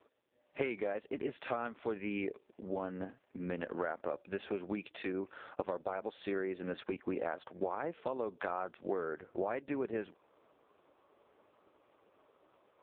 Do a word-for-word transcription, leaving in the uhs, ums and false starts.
Hey guys, it is time for the one minute wrap up. This was week two of our Bible series, and this week we asked, why follow God's word? Why do what his